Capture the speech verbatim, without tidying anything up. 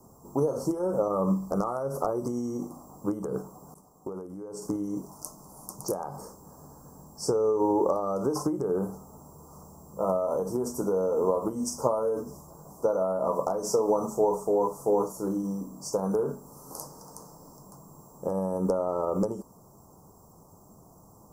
We have here um, an R F I D reader with a U S B jack. So uh, this reader uh, adheres to the well, reads cards that are of I S O one four four four three standard, and uh, many